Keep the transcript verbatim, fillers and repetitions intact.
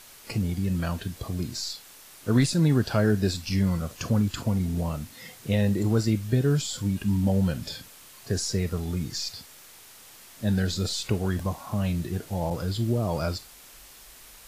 Canadian Mounted Police. I recently retired this June of twenty twenty-one, and it was a bittersweet moment, to say the least. And there's a story behind it all as well, as